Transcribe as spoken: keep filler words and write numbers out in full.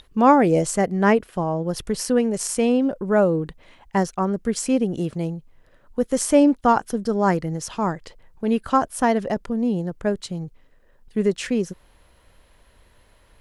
Marius at nightfall was pursuing the same road as on the preceding evening, with the same thoughts of delight in his heart, when he caught sight of Éponine approaching through the trees.